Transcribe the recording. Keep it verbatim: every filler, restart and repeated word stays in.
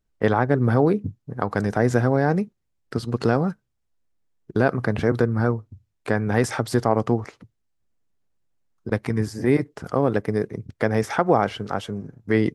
العجل مهوي او كانت عايزة هوا يعني، تظبط الهوا. لا ما كانش هيفضل مهوي، كان هيسحب زيت على طول. لكن الزيت اه لكن كان هيسحبه عشان عشان بي